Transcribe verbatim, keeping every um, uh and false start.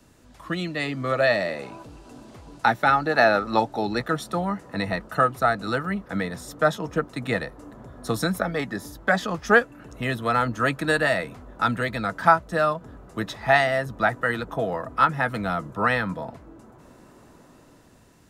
Crème de Murray. I found it at a local liquor store and it had curbside delivery. I made a special trip to get it. So since I made this special trip, here's what I'm drinking today. I'm drinking a cocktail which has blackberry liqueur. I'm having a Bramble.